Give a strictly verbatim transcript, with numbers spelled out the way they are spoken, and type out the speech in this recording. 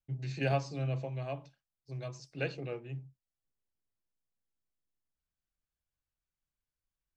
Wie viel hast du denn davon gehabt? So ein ganzes Blech oder wie?